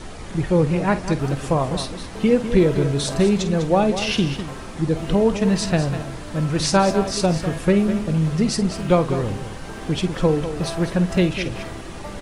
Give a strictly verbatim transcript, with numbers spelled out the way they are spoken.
Before he acted in a farce, he appeared on the stage in a white sheet with a torch in his hand and recited some profane and indecent doggerel, which he called his recantation.